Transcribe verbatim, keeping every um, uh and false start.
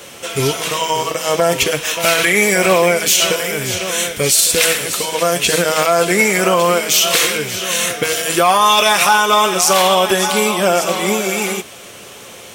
نور نمک علی رو عشق دست کمک علی رو عشق به یار حلال زادگی علی